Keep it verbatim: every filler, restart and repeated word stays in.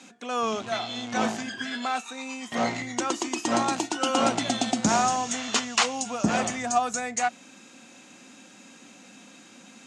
Club, you know she be my scene, so you know she starstruck. I don't mean to be rude, but ugly hoes ain't got.